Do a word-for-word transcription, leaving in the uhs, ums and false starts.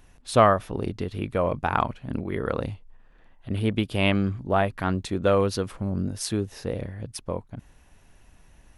Sorrowfully did he go about, and wearily, and he became like unto those of whom the soothsayer had spoken.